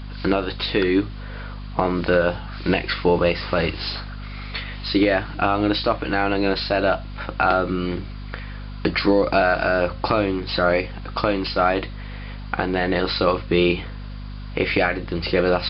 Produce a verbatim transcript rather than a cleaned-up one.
another two on the next four base plates. So yeah, uh, I'm going to stop it now, and I'm going to set up um, a draw, uh, a clone, sorry, a clone side, and then it'll sort of be, if you added them together, that's